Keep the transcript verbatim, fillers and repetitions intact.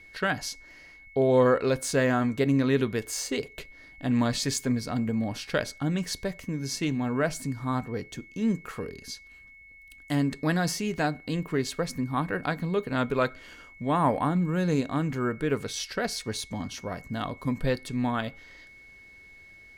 stress. Or let's say I'm getting a little bit sick and my system is under more stress. I'm expecting to see my resting heart rate to increase. And when I see that increased resting heart rate, I can look at it and I'll be like, wow, I'm really under a bit of a stress response right now compared to my